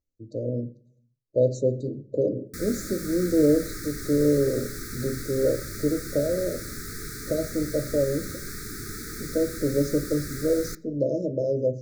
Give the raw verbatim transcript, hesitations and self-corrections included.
Então, pode ser que um segundo antes do que, do que aquele cara faça interferência. Então, tipo, você precisa estudar mais a